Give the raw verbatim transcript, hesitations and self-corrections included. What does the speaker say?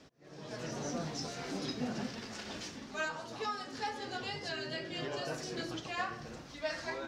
Voilà, en tout cas, on est très honorés d'accueillir Justin Nozuka, qui va être